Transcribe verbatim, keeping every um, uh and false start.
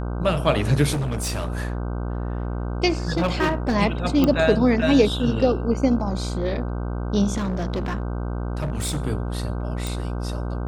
漫画里他就是那么强。但是他本来不是一个普通人，他也是一个无限宝石影响的，对吧？他不是被无限宝石影响的。